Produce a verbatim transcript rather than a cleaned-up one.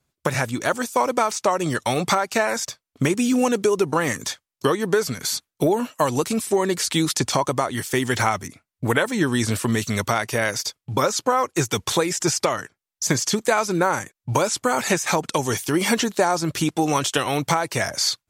But have you ever thought about starting your own podcast? Maybe you want to build a brand, grow your business, or are looking for an excuse to talk about your favorite hobby. Whatever your reason for making a podcast, Buzzsprout is the place to start. Since two thousand nine, Buzzsprout has helped over three hundred thousand people launch their own podcasts,